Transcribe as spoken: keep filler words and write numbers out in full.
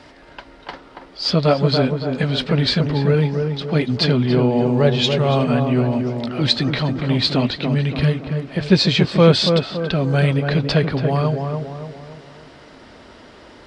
So that was it. It was pretty simple, really. Just wait until your registrar and your hosting company start to communicate. If this is your first domain, it could take a while.